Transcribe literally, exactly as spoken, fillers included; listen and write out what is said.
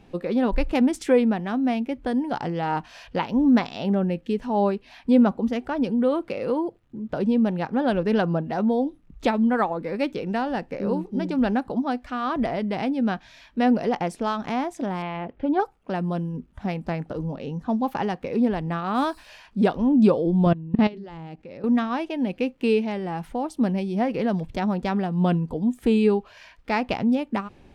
kiểu như là một cái chemistry mà nó mang cái tính gọi là lãng mạn đồ này kia thôi. Nhưng mà cũng sẽ có những đứa kiểu tự nhiên mình gặp nó lần đầu tiên là mình đã muốn trong nó rồi, kiểu cái chuyện đó là kiểu ừ, nói ừ. chung là nó cũng hơi khó để để nhưng mà Mel nghĩ là as long as là thứ nhất là mình hoàn toàn tự nguyện, không có phải là kiểu như là nó dẫn dụ mình hay là kiểu nói cái này cái kia hay là force mình hay gì hết, kiểu là một trăm phần trăm là mình cũng feel cái cảm giác đó.